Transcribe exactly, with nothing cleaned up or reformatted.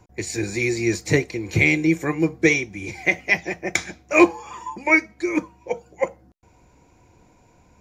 It's as easy as taking candy from a baby. Oh my God.